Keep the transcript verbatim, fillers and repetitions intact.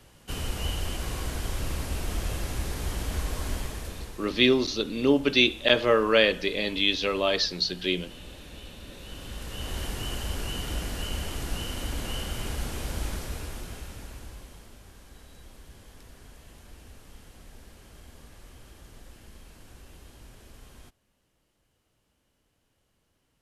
reveals that nobody ever read the end user license agreement.